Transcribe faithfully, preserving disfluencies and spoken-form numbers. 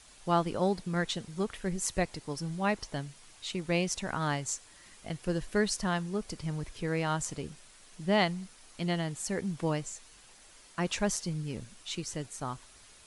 While the old merchant looked for his spectacles and wiped them, she raised her eyes, and for the first time looked at him with curiosity. Then, in an uncertain voice, "I trust in you," she said softly.